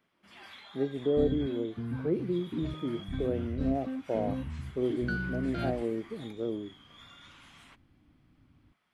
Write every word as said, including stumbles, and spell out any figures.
Visibility was greatly decreased during nightfall, closing many highways and roads.